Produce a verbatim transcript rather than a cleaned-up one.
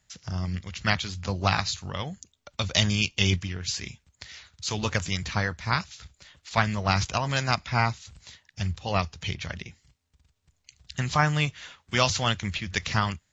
um, which matches the last row of any A, B, or C. So look at the entire path, find the last element in that path, and pull out the page I D. And finally, we also want to compute the count